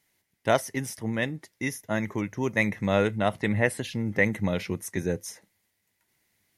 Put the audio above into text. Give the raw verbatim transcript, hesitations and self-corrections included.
Das Instrument ist ein Kulturdenkmal nach dem Hessischen Denkmalschutzgesetz.